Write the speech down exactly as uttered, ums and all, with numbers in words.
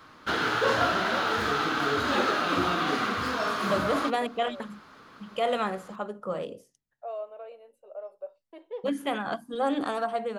طب بصي بقى نتكلم عن نتكلم عن الصحاب الكويس. اه انا رأيي ننسى القرف ده. بصي انا اصلا انا بحب